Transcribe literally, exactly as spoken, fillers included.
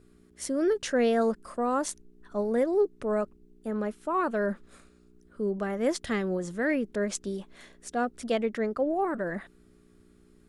Soon the trail crossed a little brook, and my father, who by this time was very thirsty, stopped to get a drink of water.